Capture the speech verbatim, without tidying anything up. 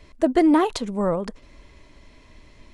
The benighted world